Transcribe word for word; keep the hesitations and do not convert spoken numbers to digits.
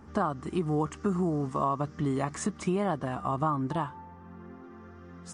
i vårt behov av att bli accepterade av andra.